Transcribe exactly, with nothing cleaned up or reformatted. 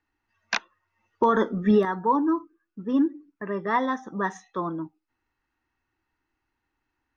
Por via bono vin regalas bastono.